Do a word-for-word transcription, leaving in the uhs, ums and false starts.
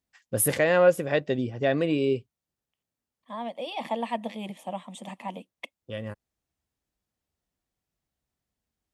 بس خلينا بس في الحتة دي، هتعملي إيه؟ هاعمل إيه؟ أخلّي حد غيري بصراحة مش هاضحك عليك. يعني